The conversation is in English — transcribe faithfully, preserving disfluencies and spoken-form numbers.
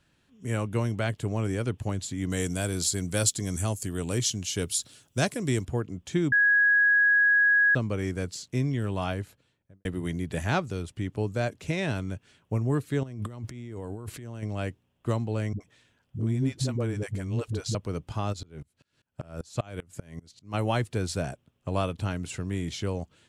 you know, going back to one of the other points that you made, and that is investing in healthy relationships, that can be important too. Somebody that's in your life, and maybe we need to have those people that can, when we're feeling grumpy or we're feeling like grumbling, we need somebody that can lift us up with a positive uh, side of things. My wife does that a lot of times for me. She'll